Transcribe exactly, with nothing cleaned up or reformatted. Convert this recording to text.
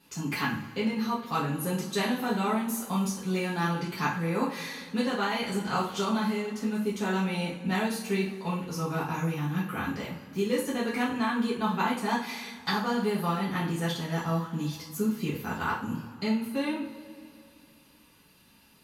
kann. In den Hauptrollen sind Jennifer Lawrence und Leonardo DiCaprio. Mit dabei sind auch Jonah Hill, Timothée Chalamet, Meryl Streep und sogar Ariana Grande. Die Liste der bekannten Namen geht noch weiter, aber wir wollen an dieser Stelle auch nicht zu viel verraten. Im Film